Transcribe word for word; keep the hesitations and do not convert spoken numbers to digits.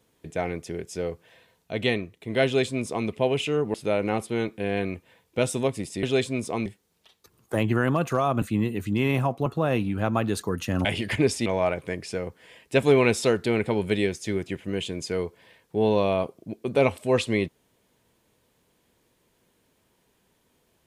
down into it. So again, congratulations on the publisher for that announcement, and best of luck to you, Steve. Congratulations on the Thank you very much, Rob. If you need, if you need any help with play, you have my Discord channel. You're going to see a lot, I think. So definitely want to start doing a couple of videos too with your permission. So we'll uh, that'll force me